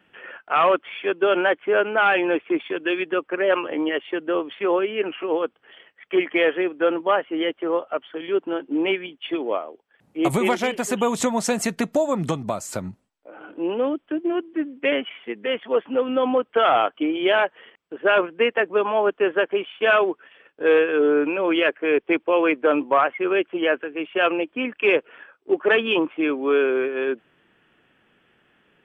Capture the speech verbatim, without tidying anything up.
А от щодо національності, щодо відокремлення, щодо всього іншого, от, скільки я жив в Донбасі, я цього абсолютно не відчував. І а ви вважаєте себе у цьому сенсі типовим донбасцем? Ну, то, ну десь, десь в основному так. І я завжди, так би мовити, захищав, е, ну, як типовий донбасівець, я захищав не тільки українців, е,